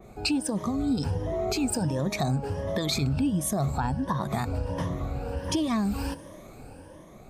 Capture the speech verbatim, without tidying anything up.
制作工艺、制作流程都是绿色环保的。这样